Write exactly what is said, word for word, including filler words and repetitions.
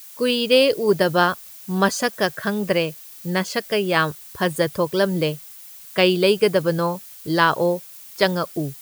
ꯀꯨꯏꯔꯦ ꯎꯗꯕ, ꯃꯁꯛꯀ ꯈꯪꯗ꯭ꯔꯦ, ꯅꯁꯛꯀ ꯌꯥꯝ ꯐꯖꯊꯣꯛꯂꯝꯂꯦ, ꯀꯩ ꯂꯩꯒꯗꯕꯅꯣ ꯂꯥꯛꯑꯣ ꯆꯪꯉꯛꯎ꯫